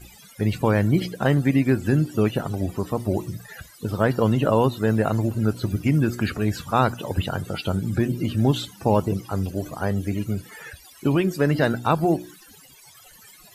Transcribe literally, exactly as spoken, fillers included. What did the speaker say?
Wenn ich vorher nicht einwillige, sind solche Anrufe verboten. Es reicht auch nicht aus, wenn der Anrufende zu Beginn des Gesprächs fragt, ob ich einverstanden bin. Ich muss vor dem Anruf einwilligen. Übrigens, wenn ich ein Abo